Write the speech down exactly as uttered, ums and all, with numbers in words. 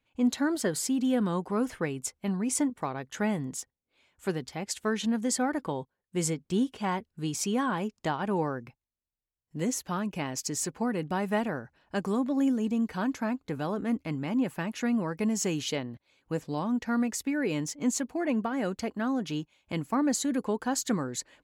in terms of C D M O growth rates and recent product trends. For the text version of this article, visit d c a t v c i dot org. This podcast is supported by Vetter, a globally leading contract development and manufacturing organization with long-term experience in supporting biotechnology and pharmaceutical customers